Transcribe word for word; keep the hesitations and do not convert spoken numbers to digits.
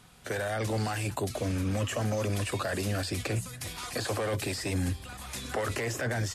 Pero era algo mágico, con mucho amor y mucho cariño, así que eso fue lo que hicimos. ¿Por qué esta canción?